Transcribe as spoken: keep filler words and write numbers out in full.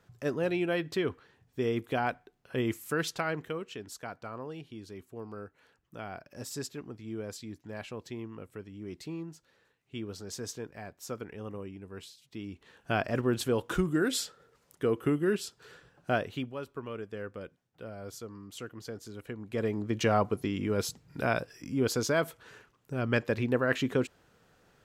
Atlanta United, too. They've got a first-time coach in Scott Donnelly. He's a former uh, assistant with the U S Youth National Team for the U eighteens. He was an assistant at Southern Illinois University, uh, Edwardsville Cougars. Go Cougars. Uh, he was promoted there, but uh, some circumstances of him getting the job with the U S uh, U S S F uh, meant that he never actually coached.